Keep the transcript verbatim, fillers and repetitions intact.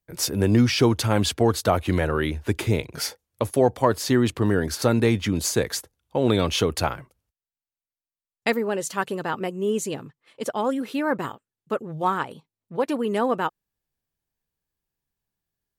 in the new Showtime sports documentary, The Kings, a four-part series premiering Sunday, June sixth, only on Showtime. Everyone is talking about magnesium. It's all you hear about. But why? What do we know about